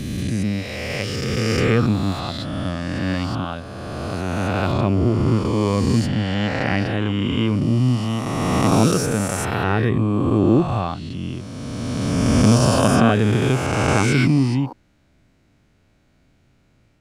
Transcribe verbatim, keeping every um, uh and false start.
Musik.